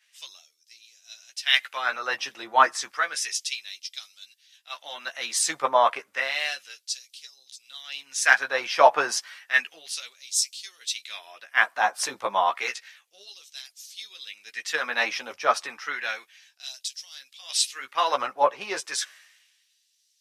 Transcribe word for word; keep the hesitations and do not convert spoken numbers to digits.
Buffalo, the uh, attack by an allegedly white supremacist teenage gunman uh, on a supermarket there that uh, killed nine Saturday shoppers and also a security guard at that supermarket. All of that fueling the determination of Justin Trudeau uh, to try and pass through Parliament what he has described